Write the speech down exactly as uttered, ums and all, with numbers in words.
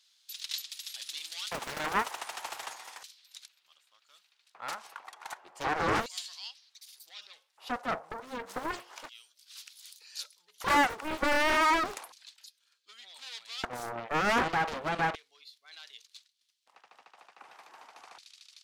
I beam one. Motherfucker. Huh? You tell me. Armor off. Wando. Shut up, boy. Yo. Let me cool, bro. Right out here, right out here, boys. Right out here.